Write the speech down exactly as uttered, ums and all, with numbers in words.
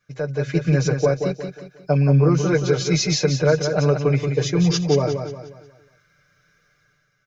Activitat de fitness aquàtic amb nombrosos exercicis centrats en la tonificació muscular.